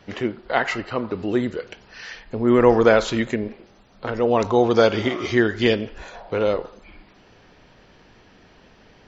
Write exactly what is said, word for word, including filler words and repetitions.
to actually come to believe it. And we went over that, so you can, I don't want to go over that here again, but uh,